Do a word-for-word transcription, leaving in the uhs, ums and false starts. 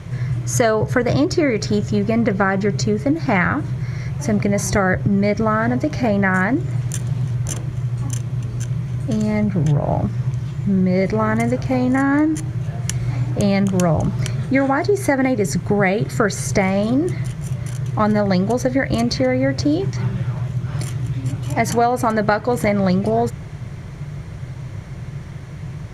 So for the anterior teeth, you can divide your tooth in half. So I'm going to start midline of the canine and roll. Midline of the canine and roll. Your Y G seven eight is great for staying on the linguals of your anterior teeth, as well as on the buccals and linguals.